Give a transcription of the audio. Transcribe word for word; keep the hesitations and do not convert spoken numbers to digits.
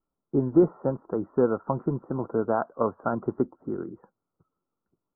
In this sense they serve a function similar to that of scientific theories.